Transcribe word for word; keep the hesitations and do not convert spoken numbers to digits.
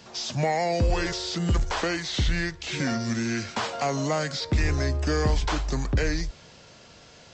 Small waist in the face, she a cutie. I like skinny girls with them A